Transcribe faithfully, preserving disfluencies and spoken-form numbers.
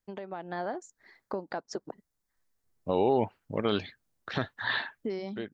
rebanadas con cápsula. Oh, órale. Sí. Pero,